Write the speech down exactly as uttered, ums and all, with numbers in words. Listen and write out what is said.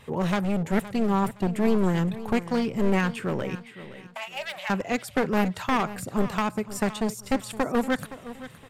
It will have you drifting off to dreamland quickly and naturally. I even have expert-led talks on topics such as tips for overcoming